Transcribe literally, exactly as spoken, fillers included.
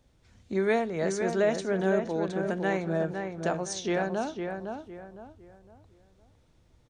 Aurelius was later ennobled with the name of Dalciano.